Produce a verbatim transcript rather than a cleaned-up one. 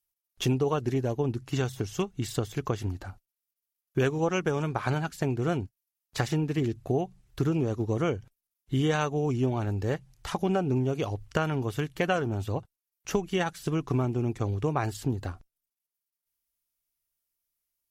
진도가 느리다고 느끼셨을 수 있었을 것입니다. 외국어를 배우는 많은 학생들은 자신들이 읽고 들은 외국어를 이해하고 이용하는데 타고난 능력이 없다는 것을 깨달으면서 초기에 학습을 그만두는 경우도 많습니다.